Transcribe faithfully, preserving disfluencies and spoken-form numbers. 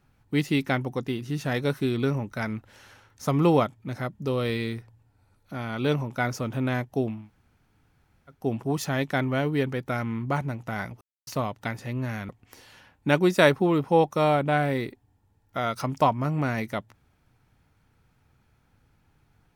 วิธีการปกติที่ใช้ก็คือเรื่องของการสำรวจนะครับโดยเรื่องของการสนทนากลุ่มกลุ่มผู้ใช้การแวะเวียนไปตามบ้านต่างๆทดสอบการใช้งานนักวิจัยผู้บริโภคก็ได้คำตอบมากมายกับ